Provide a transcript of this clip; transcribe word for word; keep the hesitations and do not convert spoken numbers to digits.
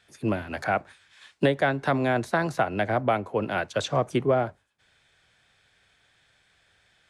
ขึ้นมานะครับในการทำงานสร้างสรรค์นะครับบางคนอาจจะชอบคิดว่า